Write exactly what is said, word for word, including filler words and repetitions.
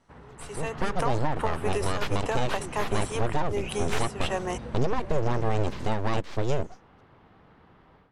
Ses habitants, pourvus de serviteurs presque invisibles, ne vieillissent jamais.